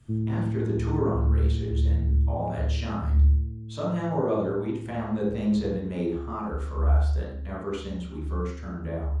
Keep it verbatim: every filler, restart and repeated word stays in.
After the Turon races and all that shined, somehow or other we'd found that things had been made hotter for us than ever since we first turned out.